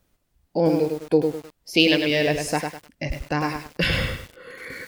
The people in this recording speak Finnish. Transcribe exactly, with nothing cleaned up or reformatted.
on tuttu siinä mielessä, että